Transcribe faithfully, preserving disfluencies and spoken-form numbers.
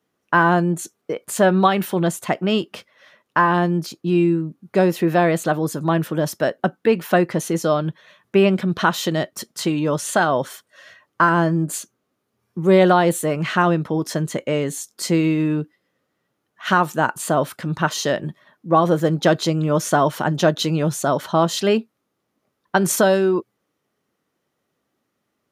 And it's a mindfulness technique, and you go through various levels of mindfulness, but a big focus is on being compassionate to yourself and realizing how important it is to have that self-compassion rather than judging yourself and judging yourself harshly. And so